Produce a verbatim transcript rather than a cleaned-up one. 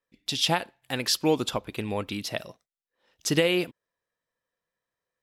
to chat and explore the topic in more detail. Today,